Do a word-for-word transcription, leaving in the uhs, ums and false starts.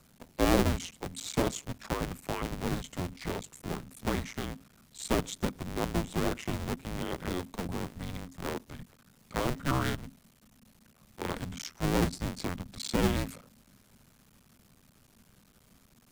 always obsessed with trying to find ways to adjust for inflation such that the numbers they're actually looking at have coherent meaning throughout the time period. Uh, it destroys the incentive to save.